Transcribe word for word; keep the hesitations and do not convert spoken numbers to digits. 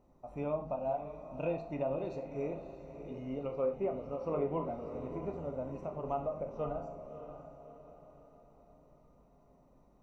Para respiradores que, y lo decíamos, no solo divulgan los beneficios, sino que también está formando a personas